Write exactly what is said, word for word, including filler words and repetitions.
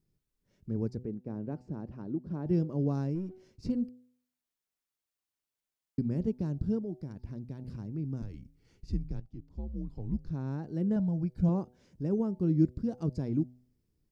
ไม่ว่าจะเป็นการรักษาฐานลูกค้าเดิมเอาไว้เช่นหรือแม้แต่การเพิ่มโอกาสทางการขายใหม่ๆเช่นการเก็บข้อมูลของลูกค้าและนำมาวิเคราะห์และวางกลยุทธ์เพื่อเอาใจลูก